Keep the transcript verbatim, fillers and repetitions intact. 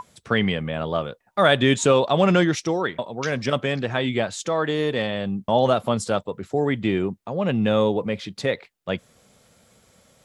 It's premium, man. I love it. All right, dude. So I want to know your story. We're going to jump into how you got started and all that fun stuff. But before we do, I want to know what makes you tick. Like,